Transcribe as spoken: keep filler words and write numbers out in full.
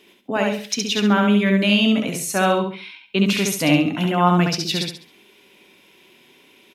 wife, teacher, mommy, your name is so interesting. I know all my teachers